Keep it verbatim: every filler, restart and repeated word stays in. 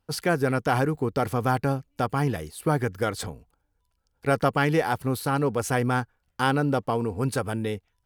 फ्रान्सका जनताहरूको तर्फबाट तपाईँलाई स्वागत गर्छौँ र तपाईँले आफ्नो सानो बसाइमा आनन्द पाउनुहुन्छ भन्ने